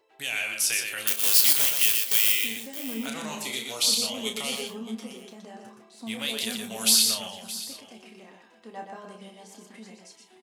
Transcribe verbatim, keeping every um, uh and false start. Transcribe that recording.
Yeah, I would say fairly close. You might get way... I don't know if you get more snow. We probably, you might get more snow.